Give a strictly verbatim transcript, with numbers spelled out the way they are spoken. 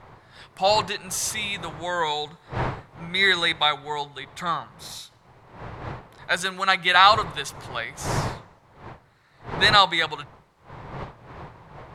Paul didn't see the world merely by worldly terms. As in, when I get out of this place, then I'll be able to